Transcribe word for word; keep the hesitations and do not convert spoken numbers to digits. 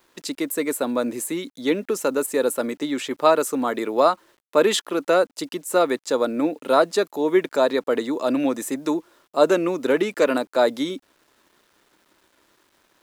ಚಿಕಿತ್ಸೆಗೆ ಸಂಬಂಧಿಸಿ ಎಂಟು ಸದಸ್ಯರ ಸಮಿತಿಯು ಶಿಫಾರಸು ಮಾಡಿರುವ ಪರಿಷ್ಕೃತ ಚಿಕಿತ್ಸಾ ವೆಚ್ಚವನ್ನು ರಾಜ್ಯ ಕೋವಿಡ್ ಕಾರ್ಯಪಡೆಯು ಅನುಮೋದಿಸಿದ್ದು, ಅದನ್ನು ದೃಢೀಕರಣಕ್ಕಾಗಿ